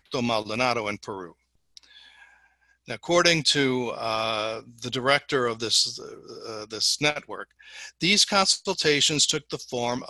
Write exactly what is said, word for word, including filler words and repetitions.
Maldonado in Peru. Now, according to uh, the director of this, uh, this network, these consultations took the form